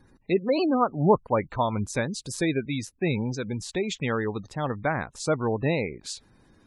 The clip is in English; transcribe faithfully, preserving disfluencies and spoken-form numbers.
It may not look like common sense to say that these things have been stationary over the town of Bath several days.